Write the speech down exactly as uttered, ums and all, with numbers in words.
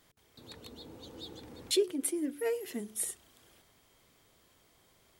She can see the ravens.